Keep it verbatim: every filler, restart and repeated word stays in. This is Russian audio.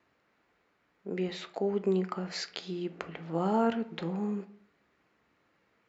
бескудниковский бульвар дом